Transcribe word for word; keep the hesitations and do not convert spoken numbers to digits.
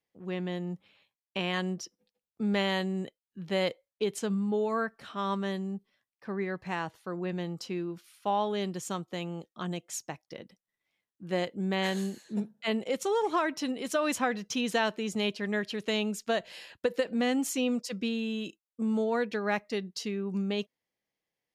women and men that it's a more common career path for women to fall into something unexpected that men, and it's a little hard to, it's always hard to tease out these nature nurture things, but, but that men seem to be more directed to make